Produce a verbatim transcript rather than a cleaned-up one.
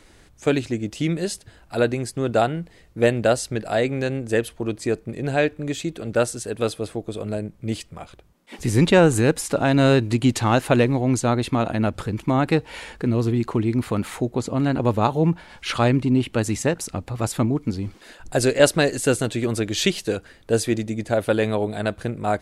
völlig legitim ist, allerdings nur dann, wenn das mit eigenen, selbstproduzierten Inhalten geschieht, und das ist etwas, was Focus Online nicht macht. Sie sind ja selbst eine Digitalverlängerung, sage ich mal, einer Printmarke, genauso wie die Kollegen von Focus Online. Aber warum schreiben die nicht bei sich selbst ab? Was vermuten Sie? Also erstmal ist das natürlich unsere Geschichte, dass wir die Digitalverlängerung einer Printmarke